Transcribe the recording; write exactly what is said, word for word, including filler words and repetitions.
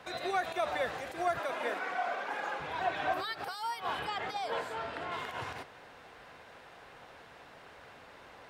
Get to work up here. Get to work up here. Come on, Colin. You got this.